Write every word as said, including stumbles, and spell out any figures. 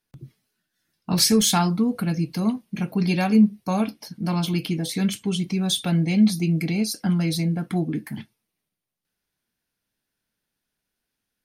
El seu saldo creditor recollirà l'import de les liquidacions positives pendents d'ingrés en la hisenda pública.